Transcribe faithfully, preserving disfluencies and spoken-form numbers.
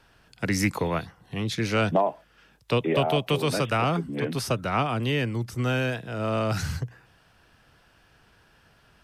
rizikové. Čiže no, to, to, to, to, toto, sa dá, toto sa dá a nie je nutné uh,